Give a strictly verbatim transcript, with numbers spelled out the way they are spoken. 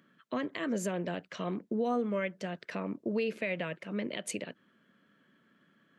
on Amazon dot com, Walmart dot com, Wayfair dot com, and Etsy dot com.